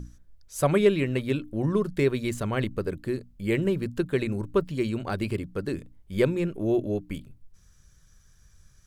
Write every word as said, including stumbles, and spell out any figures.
சமையல் எண்ணெயில் உள்ளூர் தேவையை சமாளிப்பதற்கு எண்ணெய் வித்துக்களின் உற்பத்தியையும் அதிகரிப்பது எம்என்ஓஓபி.